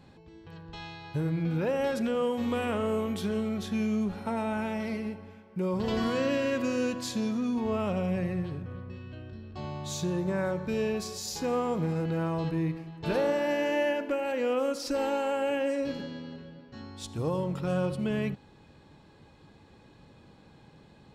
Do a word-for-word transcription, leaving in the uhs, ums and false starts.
And there's no mountain too high, no river too wide. Sing out this song and I'll be there by your side. Storm clouds make